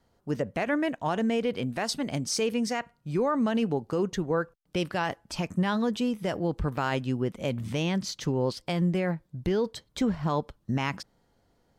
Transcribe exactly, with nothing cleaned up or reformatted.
With a Betterment automated investment and savings app, your money will go to work. They've got technology that will provide you with advanced tools, and they're built to help max.